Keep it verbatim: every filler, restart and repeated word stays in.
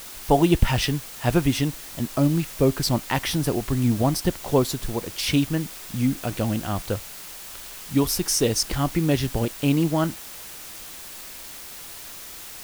Follow your passion, have a vision, and only focus on actions that will bring you one step closer to what achievement you are going after. Your success can't be measured by anyone